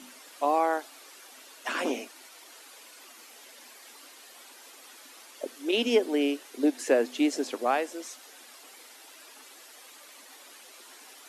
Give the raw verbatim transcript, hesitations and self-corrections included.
are dying. Immediately, Luke says, Jesus arises.